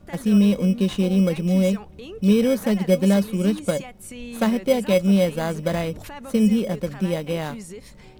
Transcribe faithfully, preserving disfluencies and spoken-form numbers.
अस्सी में उनके शेरी मजमूए मेरो सज गदला सूरज पर साहित्य अकेडमी एजाज बराए सिंधी अदब दिया गया।